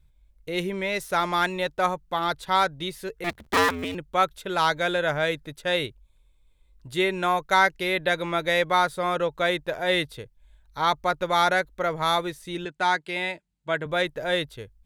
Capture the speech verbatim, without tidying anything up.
एहिमे सामान्यतः पाछाँ दिस एकटा मीनपक्ष लागल रहैत छै, जे नौकाके डगमगयबासँ रोकैत अछि आ पतवारक प्रभावशीलताकेँ बढ़बैत अछि।